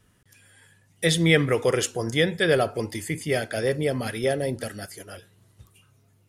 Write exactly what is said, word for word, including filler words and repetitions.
Es miembro correspondiente de la Pontificia Academia Mariana Internacional.